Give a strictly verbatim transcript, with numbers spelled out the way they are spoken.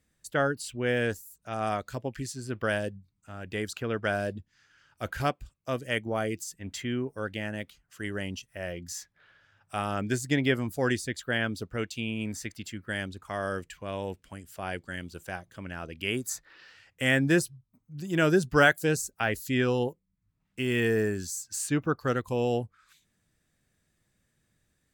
starts with uh, a couple pieces of bread, uh, Dave's Killer Bread, a cup of egg whites, and two organic free-range eggs. Um, this is going to give them forty-six grams of protein, sixty-two grams of carb, twelve point five grams of fat coming out of the gates. And this, you know, this breakfast, I feel, is super critical